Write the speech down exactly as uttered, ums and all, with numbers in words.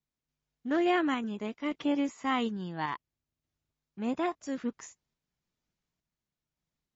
野山に出かける際には、目立つ服